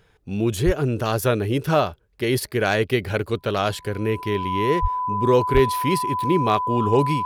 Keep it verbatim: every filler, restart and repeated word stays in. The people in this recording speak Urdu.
مجھے اندازہ نہیں تھا کہ اس کرایے کے گھر کو تلاش کرنے کے لیے بروکریج فیس اتنی معقول ہوگی!